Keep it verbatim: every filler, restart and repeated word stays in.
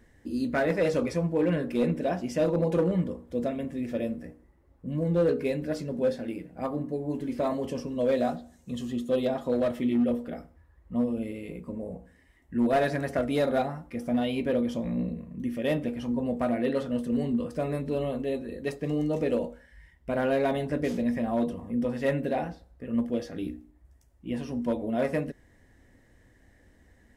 Y parece eso, que es un pueblo en el que entras y sea como otro mundo, totalmente diferente. Un mundo del que entras y no puedes salir. Algo un poco que utilizaba mucho en sus novelas y en sus historias Howard Phillips Lovecraft, ¿no? Eh, como lugares en esta tierra que están ahí pero que son diferentes, que son como paralelos a nuestro mundo. Están dentro de, de, de este mundo pero paralelamente pertenecen a otro. Entonces entras pero no puedes salir. Y eso es un poco, una vez entras